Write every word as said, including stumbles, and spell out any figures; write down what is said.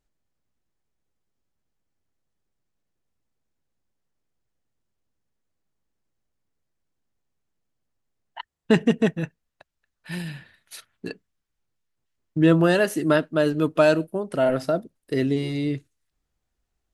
Minha mãe era assim, mas, mas meu pai era o contrário, sabe? Ele